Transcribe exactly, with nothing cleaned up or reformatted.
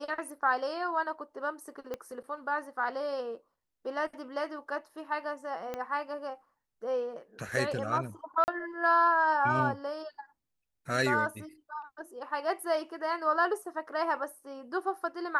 يعزف عليه، وانا كنت بمسك الاكسليفون بعزف عليه بلادي بلادي، وكانت في حاجه س... حاجه ك- تحية زي مصر العالم. حرة، اه امم. اللي هي ايوه دي. ناصي ناصي حاجات زي كده يعني، والله لسه فاكراها، بس دو فضل